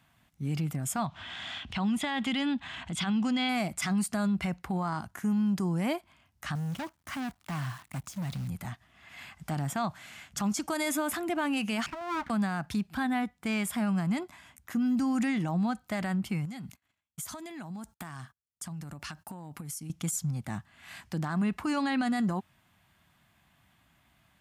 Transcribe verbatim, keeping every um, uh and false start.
예를 들어서 병사들은 장군의 장수다운 배포와 금도에 감격하였다 같이 말입니다. 따라서 정치권에서 상대방에게 하하거나 비판할 때 사용하는 금도를 넘었다란 표현은 선을 넘었다 정도로 바꿔볼 수 있겠습니다. 또 남을 포용할 만한 너